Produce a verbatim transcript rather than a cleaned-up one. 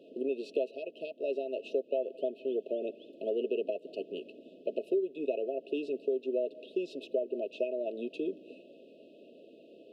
We're going to discuss how to capitalize on that short ball that comes from your opponent and a little bit about the technique. But before we do that, I want to please encourage you all to please subscribe to my channel on YouTube.